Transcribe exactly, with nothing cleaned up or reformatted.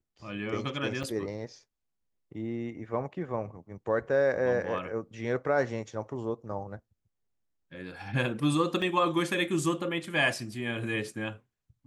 Valeu, eu que Tem, tem agradeço, pô. experiência. E, e vamos que vamos. O que importa é, é- é Vambora. o dinheiro pra gente, não pros outros, não, né? É, pros outros também go- gostaria que os outros também tivessem dinheiro desse, né?